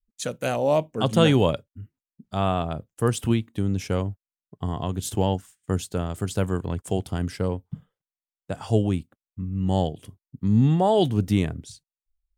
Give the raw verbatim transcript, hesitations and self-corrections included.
shut the hell up? Or I'll tell you what. Uh, first week doing the show, uh, August twelfth, first uh, first ever like full time show. That whole week mauled, mauled with D Ms.